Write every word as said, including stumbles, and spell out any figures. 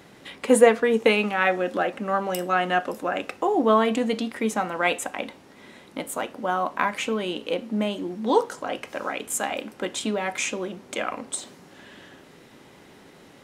because everything I would like normally line up of like, oh, well, I do the decrease on the right side. It's like, well, actually it may look like the right side, but you actually don't.